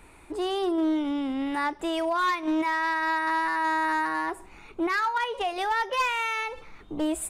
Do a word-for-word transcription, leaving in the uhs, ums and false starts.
jinnati wan nas. Now I tell you again. Bismillah.